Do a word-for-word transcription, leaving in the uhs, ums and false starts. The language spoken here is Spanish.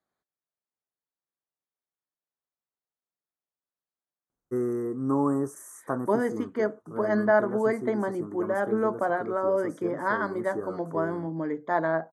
Eh, no es tan Vos decís que eficiente pueden realmente dar la vuelta y sensibilización, digamos que es de manipularlo las para el psicologías lado de que, sociales, ah, mirá sino cómo podemos que molestar a